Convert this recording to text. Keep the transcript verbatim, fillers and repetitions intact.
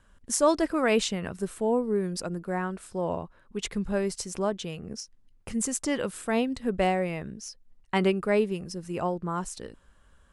The sole decoration of the four rooms on the ground floor, which composed his lodgings, consisted of framed herbariums and engravings of the old masters.